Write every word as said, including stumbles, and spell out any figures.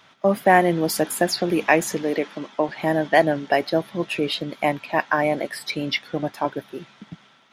Ophanin was successfully isolated from ohanavenom by gel filtration and cation exchange chromatography.